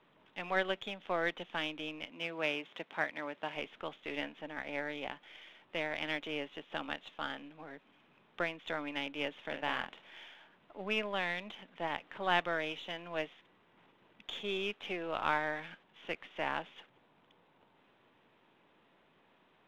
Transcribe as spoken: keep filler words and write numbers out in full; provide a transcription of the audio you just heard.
And we're looking forward to finding new ways to partner with the high school students in our area. Their energy is just so much fun. We're brainstorming ideas for that. We learned that collaboration was key to our success.